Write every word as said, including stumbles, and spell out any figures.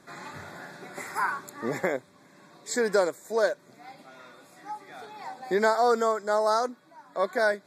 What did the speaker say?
Should have done a flip. You're not, oh no, not allowed? Okay.